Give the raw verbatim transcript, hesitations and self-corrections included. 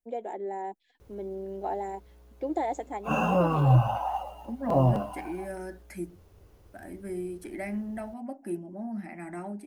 giai đoạn là mình, gọi là, chúng ta đã sẵn sàng cho một mối quan hệ ấy. Đúng rồi, Ờ. chị, ờ, thì tại vì chị đang đâu có bất kỳ một mối quan hệ nào đâu, chị